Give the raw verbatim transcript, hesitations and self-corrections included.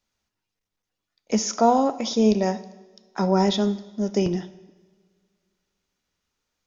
Is gá a chéile a mhaireann na daoine